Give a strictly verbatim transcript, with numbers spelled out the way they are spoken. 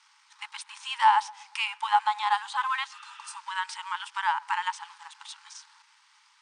de pesticidas que puedan dañar a los árboles o que incluso puedan ser malos para, para la salud de las personas.